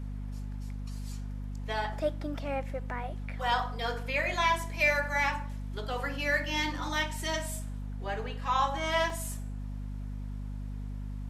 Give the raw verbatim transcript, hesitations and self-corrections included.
The, taking care of your bike. Well, no, the very last paragraph. Look over here again, Alexis. What do we call this?